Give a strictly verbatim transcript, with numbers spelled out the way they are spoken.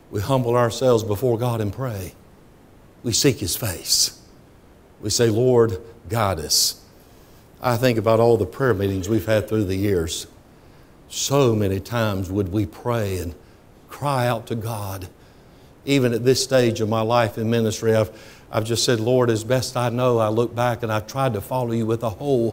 We humble ourselves before God and pray. We seek His face. We say, Lord, guide us. I think about all the prayer meetings we've had through the years. So many times would we pray and cry out to God. Even at this stage of my life in ministry, I've, I've just said, Lord, as best I know, I look back and I've tried to follow You with a whole